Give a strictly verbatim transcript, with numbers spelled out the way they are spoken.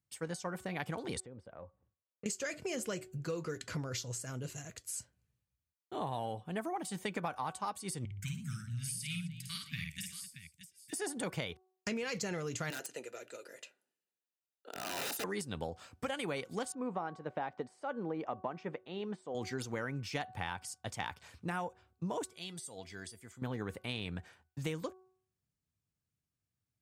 for this sort of thing? I can only assume so. They strike me as like Go-Gurt commercial sound effects. Oh, I never wanted to think about autopsies and Go-Gurt in the same topic. This, this, this isn't okay. I mean, I generally try not to think about Go-Gurt. Oh, so reasonable. But anyway, let's move on to the fact that suddenly a bunch of AIM soldiers wearing jetpacks attack. Now, most AIM soldiers, if you're familiar with AIM, they look